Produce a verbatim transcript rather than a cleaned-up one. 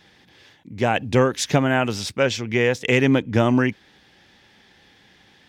Got Dirks coming out as a special guest, Eddie Montgomery.